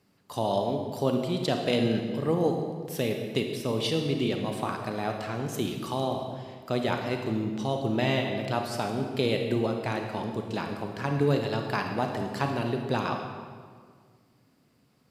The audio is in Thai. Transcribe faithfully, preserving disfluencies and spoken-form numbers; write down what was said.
ของคนที่จะเป็นโรคเสพติดโซเชียลมีเดียมาฝากกันแล้วทั้งสี่ข้อก็อยากให้คุณพ่อคุณแม่นะครับสังเกตดูอาการของบุตรหลานของท่านด้วยกันแล้วกันว่าถึงขั้นนั้นหรือเปล่า